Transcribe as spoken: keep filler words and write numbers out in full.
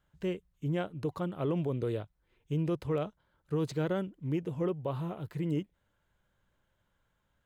ᱛᱮ ᱤᱧᱟᱹᱜ ᱫᱳᱠᱟᱱ ᱟᱞᱚᱢ ᱵᱚᱱᱫᱚᱭᱟ ᱾ ᱤᱧ ᱫᱚ ᱛᱷᱚᱲᱟ ᱨᱳᱡᱜᱟᱨᱟᱱ ᱢᱤᱫ ᱦᱚᱲ ᱵᱟᱦᱟ ᱟᱹᱠᱷᱨᱤᱧᱤᱡ ᱾